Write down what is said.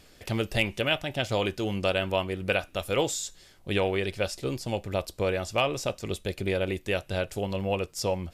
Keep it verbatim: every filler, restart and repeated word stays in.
Jag kan väl tänka mig att han kanske har lite ondare än vad han vill berätta för oss. Och jag och Erik Westlund som var på plats på Örjans vall satt för att spekulera lite i att det här två noll målet som